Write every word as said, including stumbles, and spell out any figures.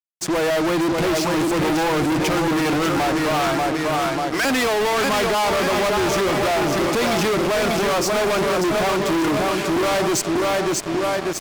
This way I waited patiently for the Lord, who turned to me and heard my cry. Many, O Lord, my God, are the wonders you have done. The things you have planned for us, no one can recount to you. Ride this, ride this, ride this.